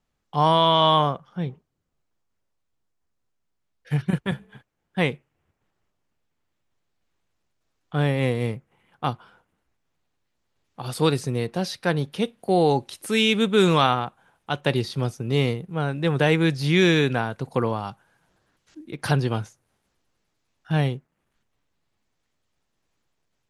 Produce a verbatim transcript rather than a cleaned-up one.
ああ、はい。はい。はい、ええ、ええ。あ、あ、そうですね。確かに結構きつい部分はあったりしますね。まあ、でもだいぶ自由なところは感じます。はい。